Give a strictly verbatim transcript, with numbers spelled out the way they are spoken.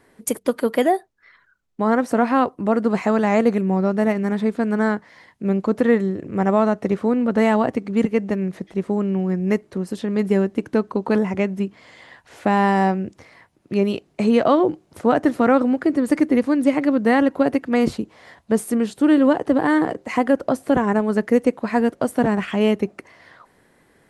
تيك توك وكده. ما انا بصراحه برضو بحاول اعالج الموضوع ده، لان انا شايفه ان انا من كتر ال- ما انا بقعد على التليفون بضيع وقت كبير جدا في التليفون والنت والسوشيال ميديا والتيك توك وكل الحاجات دي. ف يعني هي اه في وقت الفراغ ممكن تمسكي التليفون، دي حاجه بتضيع لك وقتك ماشي، بس مش طول الوقت بقى حاجه تاثر على مذاكرتك وحاجه تاثر على حياتك.